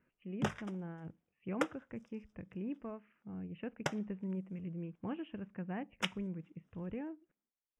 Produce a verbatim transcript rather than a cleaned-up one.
стилистом на съемках каких-то, клипов, еще с какими-то знаменитыми людьми. Можешь рассказать какую-нибудь историю